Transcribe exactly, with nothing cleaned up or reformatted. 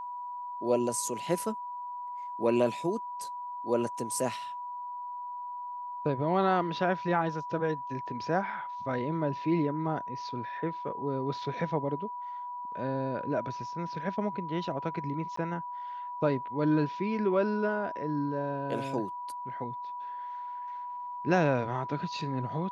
ولا السلحفة ولا الحوت ولا التمساح؟ طيب هو انا مش عارف ليه عايز استبعد التمساح، فيا اما الفيل يا اما السلحفة و- والسلحفة برضو. أه لا بس السنة السلحفة ممكن تعيش اعتقد لمية سنة. طيب ولا الفيل ولا ال- الحوت. الحوت. لا لا ما اعتقدش ان الحوت